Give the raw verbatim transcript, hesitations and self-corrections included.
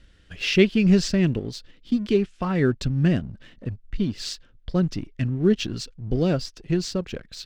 By shaking his sandals, he gave fire to men, and peace, plenty, and riches blessed his subjects.